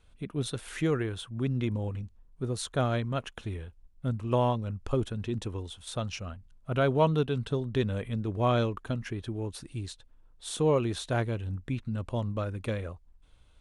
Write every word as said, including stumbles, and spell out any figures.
It was a furious, windy morning, with a sky much clear, and long and potent intervals of sunshine, and I wandered until dinner in the wild country towards the east, sorely staggered and beaten upon by the gale.